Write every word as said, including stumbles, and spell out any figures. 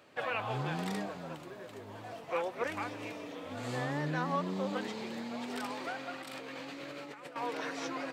Dobrý? Ne, nahoru to začít.